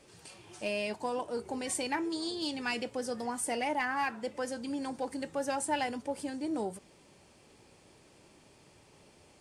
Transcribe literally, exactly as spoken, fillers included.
É, eu, eu comecei na mínima, aí depois eu dou uma acelerada, depois eu diminuo um pouquinho, depois eu acelero um pouquinho de novo.